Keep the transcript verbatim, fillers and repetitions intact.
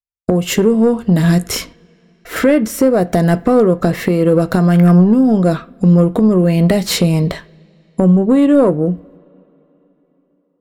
okiriho na hati. Fred Sebatta na Paulo Kafeero bakamanywa munonga omu rukumi rwenda kyenda. Omu bwire obu